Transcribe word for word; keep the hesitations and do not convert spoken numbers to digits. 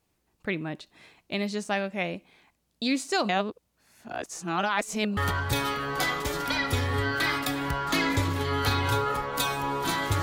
pretty much. And it's just like, okay, you still have, it's not ice him.